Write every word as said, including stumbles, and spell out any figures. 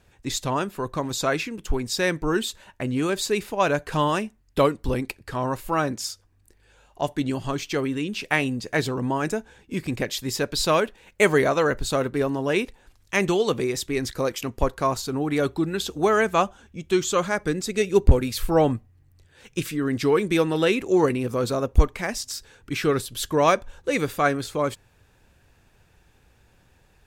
This time for a conversation between Sam Bruce and U F C fighter Kai, don't blink, Kara France. I've been your host Joey Lynch, and as a reminder, you can catch this episode, every other episode of Beyond the Lead, and all of E S P N's collection of podcasts and audio goodness wherever you do so happen to get your poddies from. If you're enjoying Beyond the Lead or any of those other podcasts, be sure to subscribe, leave a famous five